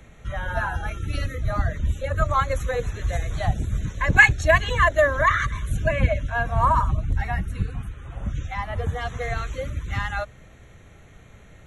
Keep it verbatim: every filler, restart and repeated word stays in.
Yeah, like three hundred yards. We had the longest wave of the day. Yes. I bet Jenny had the raddest wave of all. I got two, and that doesn't happen very often. And I